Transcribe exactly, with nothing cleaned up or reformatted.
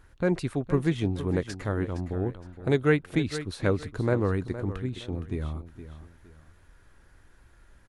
Plentiful provisions were next carried on board, and a great feast was held to commemorate the completion of the ark.